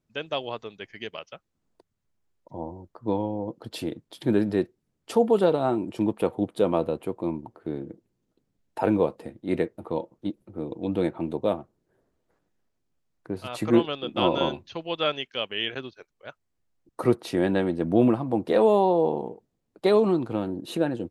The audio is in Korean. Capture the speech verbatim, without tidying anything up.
된다고 하던데 그게 맞아? 어, 그거, 그렇지. 근데 이제 초보자랑 중급자, 고급자마다 조금 그 다른 것 같아. 일의 그, 이, 그 운동의 강도가. 그래서 아, 지금 그러면은 어, 나는 어, 초보자니까 매일 해도 되는 거야? 그렇지. 왜냐면 이제 몸을 한번 깨워 깨우는 그런 시간이 좀